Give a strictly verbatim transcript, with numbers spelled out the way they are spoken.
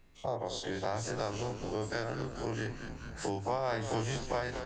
Ah, parce que là, c'est d'abord pour refaire le projet. Faut pas, il faut juste pas être